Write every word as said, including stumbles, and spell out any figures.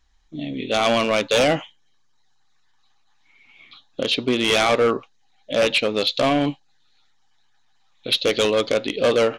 Maybe that one right there. That should be the outer edge of the stone. Let's take a look at the other